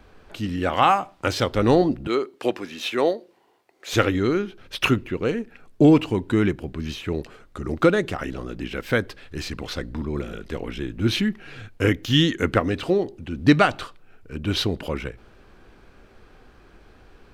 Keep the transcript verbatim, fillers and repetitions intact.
qu'il y aura un certain nombre de propositions sérieuses, structurées, autres que les propositions que l'on connaît, car il en a déjà faites, et c'est pour ça que Boulot l'a interrogé dessus, euh, qui euh, permettront de débattre de son projet.